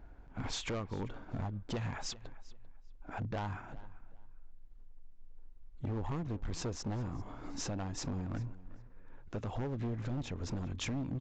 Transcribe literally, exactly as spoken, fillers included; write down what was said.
I struggled, I gasped, I died. "You will hardly persist now," said I, smiling, "that the whole of your adventure was not a dream?"